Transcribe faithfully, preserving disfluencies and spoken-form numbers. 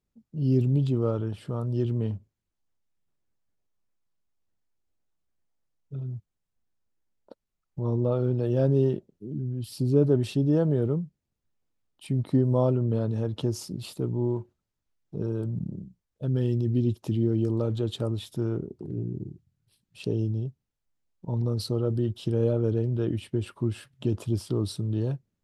yirmi civarı, şu an yirmi. Evet. Vallahi öyle. Yani e, size de bir şey diyemiyorum. Çünkü malum yani herkes işte bu e, emeğini biriktiriyor, yıllarca çalıştığı e, şeyini. Ondan sonra bir kiraya vereyim de üç beş kuruş getirisi olsun diye.